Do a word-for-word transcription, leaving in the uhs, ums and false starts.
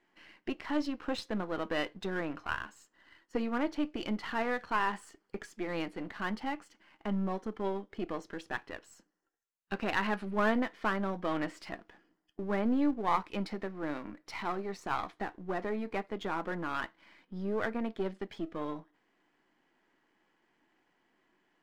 because you push them a little bit during class. So you want to take the entire class experience in context and multiple people's perspectives. Okay, I have one final bonus tip. When you walk into the room, tell yourself that whether you get the job or not, you are going to give the people